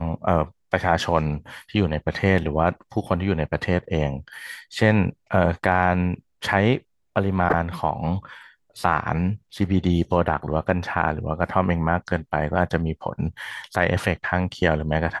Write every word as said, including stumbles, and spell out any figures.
เอ่อประชาชนที่อยู่ในประเทศหรือว่าผู้คนที่อยู่ในประเทศเองเช่นเอ่อการใช้ปริมาณของสาร ซี บี ดี product หรือว่ากัญชาหรือว่ากระท่อมเองมากเกินไปก็อาจจะมีผล side effect ข้างเคียงหรือแม้กระทั่ง